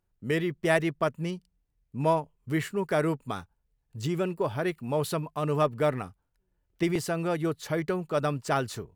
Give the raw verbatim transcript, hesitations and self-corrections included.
मेरी प्यारी पत्नी, म विष्णुका रूपमा जीवनको हरेक मौसम अनुभव गर्न तिमीसँग यो छैटौँ कदम चाल्छु।